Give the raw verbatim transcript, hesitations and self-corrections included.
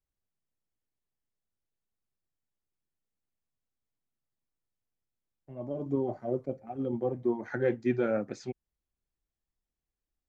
انا برضو حاولت اتعلم برضو حاجة جديدة بس